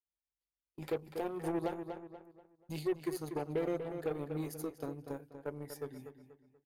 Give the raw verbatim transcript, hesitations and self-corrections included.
El capitán Ruda dijo que sus bomberos nunca habían visto tanta carnicería.